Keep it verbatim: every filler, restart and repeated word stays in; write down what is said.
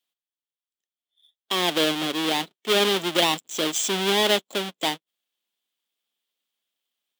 Ave Maria, piena di grazia, il Signore è con te.